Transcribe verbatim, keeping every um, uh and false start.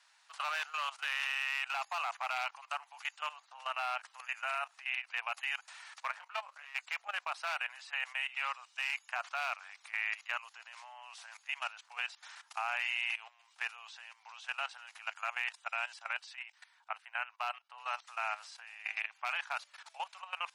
otra vez los de La Pala para contar un poquito toda la actualidad y debatir, por ejemplo, eh, qué puede pasar en ese Major de Qatar, eh, que ya lo tenemos encima. Después hay un P dos en Bruselas en el que la clave estará en saber si al final van todas las eh, parejas. Otro de los